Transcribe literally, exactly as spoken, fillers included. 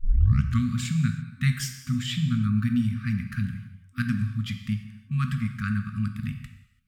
ꯃꯇꯧ ꯑꯁꯨꯝꯅ ꯇꯦꯛꯁ ꯇꯧꯁꯤꯟꯕ ꯉꯝꯒꯅꯤ ꯍꯥꯏꯅ ꯈꯜꯂꯨꯏ, ꯑꯗꯨꯕꯨ ꯍꯧꯖꯤꯛꯇꯤ ꯃꯗꯨꯒꯤ ꯀꯥꯟꯅꯕ ꯑꯃꯠꯇ ꯂꯩꯇꯦ꯫